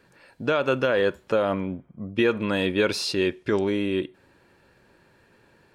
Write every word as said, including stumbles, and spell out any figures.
Да-да-да, это бедная версия Пилы.